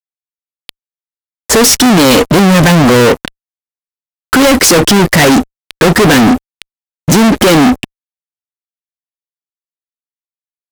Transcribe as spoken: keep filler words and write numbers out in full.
組織名電話番号。区役所きゅうかいろくばん。人権。